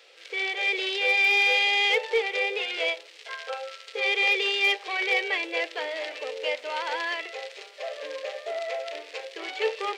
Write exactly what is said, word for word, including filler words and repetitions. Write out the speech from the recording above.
तेरे लिए तेरे लिए तेरे लिए खोले मैंने पलकों के द्वार तुझको